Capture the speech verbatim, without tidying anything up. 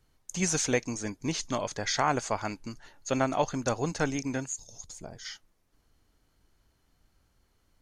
Diese Flecken sind nicht nur auf der Schale vorhanden, sondern auch im darunterliegenden Fruchtfleisch.